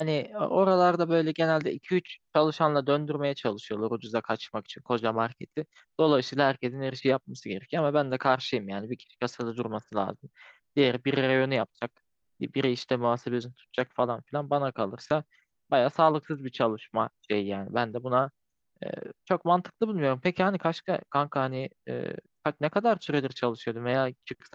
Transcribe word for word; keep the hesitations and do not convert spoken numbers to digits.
Hani oralarda böyle genelde iki üç çalışanla döndürmeye çalışıyorlar ucuza kaçmak için koca marketi. Dolayısıyla herkesin her işi yapması gerekiyor ama ben de karşıyım yani bir kişi kasada durması lazım. Diğeri biri reyonu yapacak, biri işte muhasebesini tutacak falan filan bana kalırsa baya sağlıksız bir çalışma şey yani. Ben de buna e, çok mantıklı bulmuyorum. Peki hani kaç kanka hani e, kaç- ne kadar süredir çalışıyordun veya çıksan